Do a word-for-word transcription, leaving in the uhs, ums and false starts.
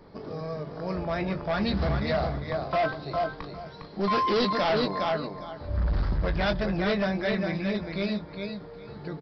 कोल मायने पानी भर गया वो तो एक कारण पर जहाँ तक मुझे जानकारी मिली है कई जो